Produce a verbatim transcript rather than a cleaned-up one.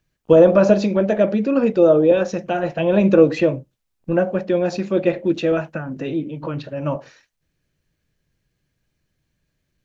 Pueden pasar cincuenta capítulos y todavía se está, están en la introducción. Una cuestión así fue que escuché bastante y, y cónchale, no.